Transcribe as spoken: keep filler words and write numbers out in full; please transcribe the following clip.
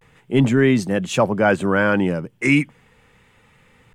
injuries and had to shuffle guys around. You have eight